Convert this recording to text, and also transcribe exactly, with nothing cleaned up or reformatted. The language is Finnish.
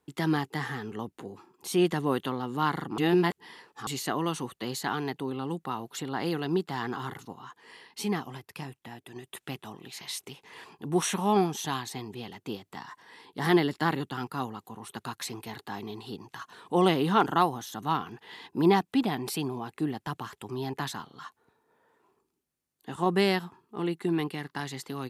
Tämä tähän lopu. Siitä voit olla varma. Syömäisissä olosuhteissa annetuilla lupauksilla ei ole mitään arvoa. Sinä olet käyttäytynyt petollisesti. Boucheron saa sen vielä tietää. Ja hänelle tarjotaan kaulakorusta kaksinkertainen hinta. Ole ihan rauhassa vaan. Minä pidän sinua kyllä tapahtumien tasalla. Robert oli kymmenkertaisesti oikein.